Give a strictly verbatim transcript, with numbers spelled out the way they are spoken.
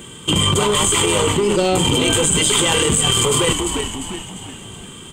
When I see a bigger, niggas is jealous.